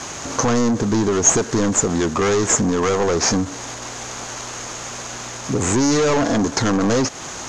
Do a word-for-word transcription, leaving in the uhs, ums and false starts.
claim to be the recipients of your grace and your revelation, the zeal and determination